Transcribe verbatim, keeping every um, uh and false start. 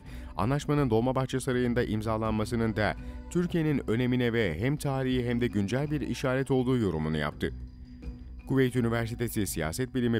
Anlaşmanın Dolmabahçe Sarayı'nda imzalanmasının da Türkiye'nin önemine ve hem tarihi hem de güncel bir işaret olduğu yorumunu yaptı. Kuveyt Üniversitesi Siyaset Bilimi